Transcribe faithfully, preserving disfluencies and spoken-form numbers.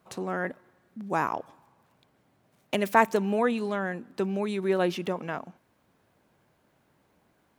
to learn, wow. And in fact, the more you learn, the more you realize you don't know.